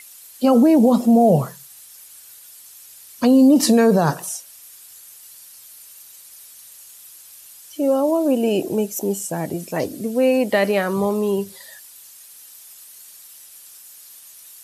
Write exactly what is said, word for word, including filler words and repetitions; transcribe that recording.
You're way worth more. And you need to know that. Tiwa, what really makes me sad is like the way Daddy and Mommy